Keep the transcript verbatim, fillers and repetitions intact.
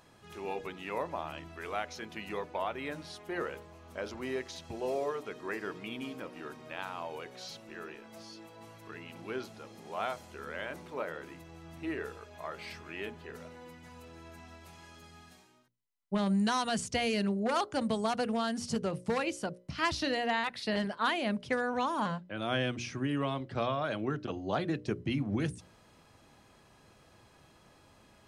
to open your mind, relax into your body and spirit as we explore the greater meaning of your now experience, bringing wisdom, laughter, and clarity. Here are Shri and Kira. Well, namaste and welcome, beloved ones, to the voice of passionate action. I am Kira Ra. And I am Shri Ram Ka, and we're delighted to be with you.